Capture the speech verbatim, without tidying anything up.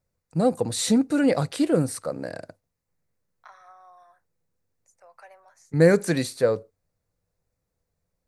なんかもうシンプルに飽きるんすかね。ああ、ちょっとわかります。目移りしちゃう